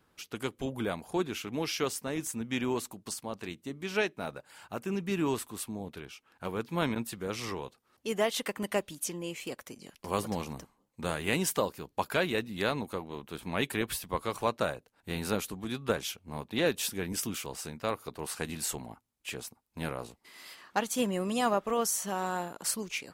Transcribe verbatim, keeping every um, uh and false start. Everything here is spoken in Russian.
что ты как по углям ходишь, и можешь еще остановиться на березку посмотреть. Тебе бежать надо, а ты на березку смотришь, а в этот момент тебя жжет. И дальше как накопительный эффект идет. Возможно. Вот да, я не сталкивал. Пока я, я, ну, как бы, то есть моей крепости пока хватает. Я не знаю, что будет дальше. Но вот я, честно говоря, не слышал о санитарах, которые сходили с ума. Честно, ни разу. Артемий, у меня вопрос о случаях.